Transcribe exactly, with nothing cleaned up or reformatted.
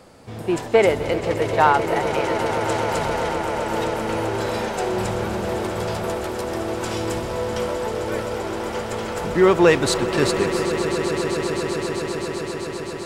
to be fitted into the job at hand. Bureau of Labor Statistics